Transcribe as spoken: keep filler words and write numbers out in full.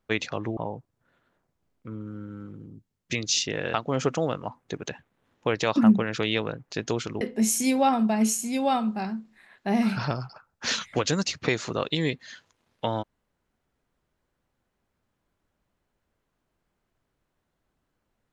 一条路，然后嗯，并且韩国人说中文嘛，对不对？或者叫韩国人说英文，这都是路。呃希望吧，希望吧。哎，我真的挺佩服的，因为嗯，